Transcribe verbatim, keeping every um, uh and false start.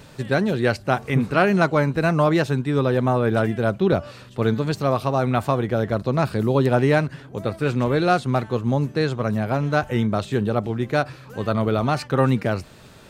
siete años y hasta entrar en la cuarentena no había sentido la llamada de la literatura. Por entonces trabajaba en una fábrica de cartonaje. Luego llegarían otras tres novelas, Marcos Montes, Brañaganda e Invasión. Y ahora publica otra novela más, Crónicas